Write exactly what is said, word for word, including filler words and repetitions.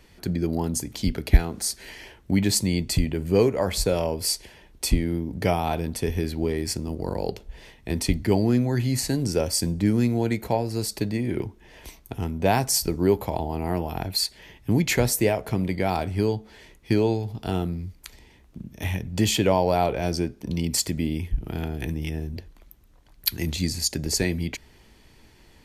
to be the ones that keep accounts. We just need to devote ourselves to God and to his ways in the world, and to going where he sends us and doing what he calls us to do. Um, that's the real call on our lives. And we trust the outcome to God. He'll, he'll um, dish it all out as it needs to be uh, in the end. And Jesus did the same. He